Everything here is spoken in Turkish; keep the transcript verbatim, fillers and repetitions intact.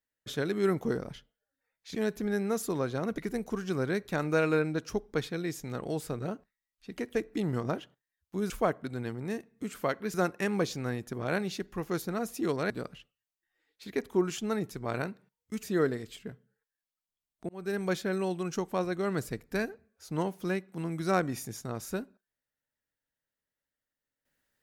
başarılı bir ürün koyuyorlar. Şirket yönetiminin nasıl olacağını şirketin kurucuları kendi aralarında çok başarılı isimler olsa da şirket pek bilmiyorlar. Bu yüzden farklı dönemini üç farklı sizden en başından itibaren işi profesyonel C E O olarak ediyorlar. Şirket kuruluşundan itibaren üç C E O ile geçiriyor. Bu modelin başarılı olduğunu çok fazla görmesek de Snowflake bunun güzel bir istisnası.